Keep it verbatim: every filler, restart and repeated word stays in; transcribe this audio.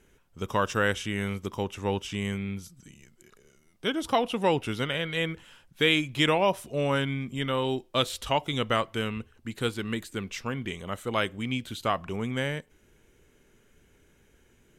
the Kardashians, the culture vulturians, they're just culture vultures. And, and, and they get off on, you know, us talking about them because it makes them trending. And I feel like we need to stop doing that.